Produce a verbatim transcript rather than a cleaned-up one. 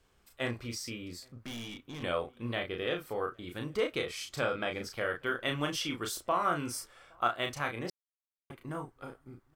N P Cs be, you know, negative or even dickish to Megan's character. And when she responds uh, antagonistic, like, no, uh,